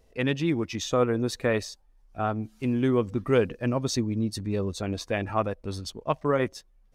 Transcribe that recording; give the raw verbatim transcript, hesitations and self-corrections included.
energy, which is solar in this case, um, in lieu of the grid. And obviously we need to be able to understand how that business will operate,